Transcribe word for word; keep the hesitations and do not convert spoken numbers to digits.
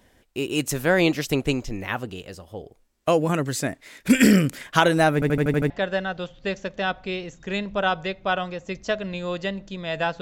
it's a very interesting thing to navigate as a whole. Oh, one hundred percent. How to navigate कर देना। दोस्तों देख सकते हैं आपके स्क्रीन पर, आप देख पा रहे होंगे शिक्षक नियोजन की मेधा